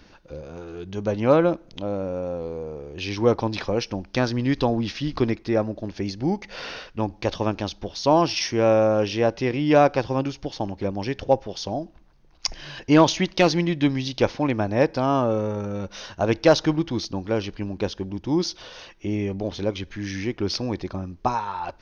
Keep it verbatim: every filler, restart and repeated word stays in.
euh, de bagnole. Euh, j'ai joué à Candy Crush, donc quinze minutes en Wi-Fi connecté à mon compte Facebook, donc quatre-vingt-quinze pour cent. J'ai atterri à quatre-vingt-douze pour cent, donc il a mangé trois pour cent. Et ensuite quinze minutes de musique à fond les manettes, hein, euh, avec casque Bluetooth. Donc là j'ai pris mon casque Bluetooth et bon, c'est là que j'ai pu juger que le son était quand même pas